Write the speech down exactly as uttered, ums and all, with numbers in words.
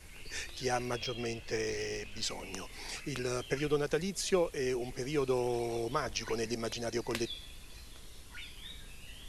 chi ha maggiormente bisogno. Il periodo natalizio è un periodo magico nell'immaginario collettivo.